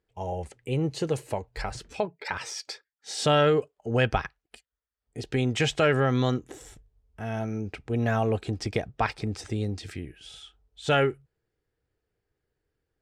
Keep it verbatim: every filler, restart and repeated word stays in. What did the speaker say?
of Into the Fogcast podcast. So we're back. It's been just over a month and we're now looking to get back into the interviews. So